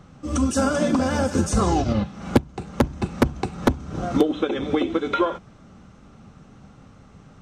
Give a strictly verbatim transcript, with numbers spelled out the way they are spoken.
Time after time. Most of them wait for the drop.